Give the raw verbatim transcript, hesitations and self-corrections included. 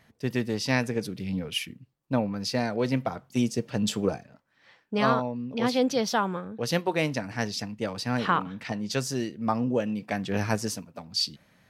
对对对，现在这个主题很有趣。那我们现在我已经把第一支喷出来了，你要、um, 你要先介绍吗？我, 我先不跟你讲它的香调，我先让你们看，你就是盲闻，你感觉它是什么东西。